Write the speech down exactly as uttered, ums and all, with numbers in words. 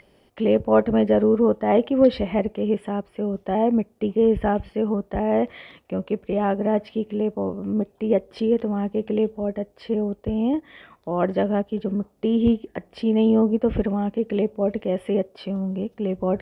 Clay pot में ज़रूर होता है कि वो शहर के हिसाब से होता है, मिट्टी के हिसाब से होता है, क्योंकि प्रयागराज की क्ले मिट्टी अच्छी है तो वहाँ के क्ले पॉट अच्छे होते हैं। और जगह की जो मिट्टी ही अच्छी नहीं होगी तो फिर वहाँ के क्ले पॉट कैसे अच्छे होंगे। Clay pot